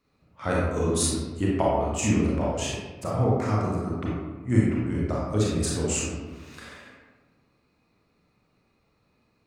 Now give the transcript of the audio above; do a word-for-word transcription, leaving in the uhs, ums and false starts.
还有儿子也保了巨额的保险，然后他的这个赌越赌越大，而且每次都输。